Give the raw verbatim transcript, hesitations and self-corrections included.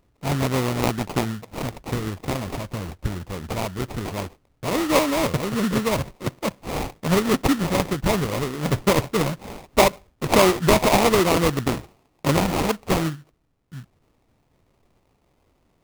I never wanted to be King Terry's son. I thought I was pretty important. Bob Richards was like, I was going on. I was going to do that. I was just keeping off the tongue. But, so that's all I wanted to be. And I hope they